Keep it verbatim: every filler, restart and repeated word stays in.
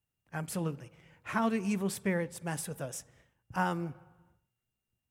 Absolutely. How do evil spirits mess with us? Um,